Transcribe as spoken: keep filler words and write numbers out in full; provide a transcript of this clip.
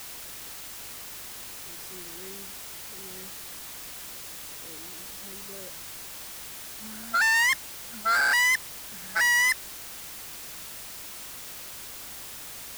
You see the reeds in there. And you can take that.